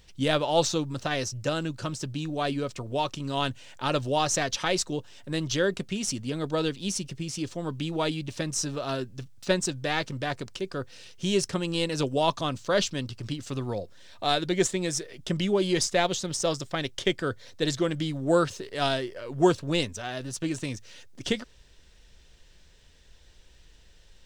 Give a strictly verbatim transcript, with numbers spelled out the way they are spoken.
You have also Matthias Dunn, who comes to B Y U after walking on out of Wasatch High School. And then Jared Capisi, the younger brother of E C Capisi, a former B Y U defensive uh, defensive back and backup kicker. He is coming in as a walk-on freshman to compete for the role. Uh, the biggest thing is, can B Y U establish themselves to find a kicker that is going to be worth uh, worth wins? Uh, that's the biggest thing is the kicker.